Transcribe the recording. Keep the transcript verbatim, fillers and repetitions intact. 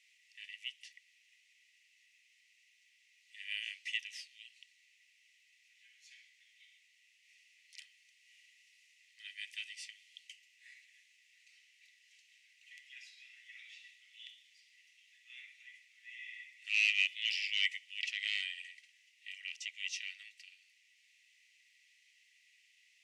Allez vite. Il y avait un pied de fou. Hein. On avait interdiction. Ah bah moi j'ai joué avec Borchaga et, et Olartikovic à Nantes.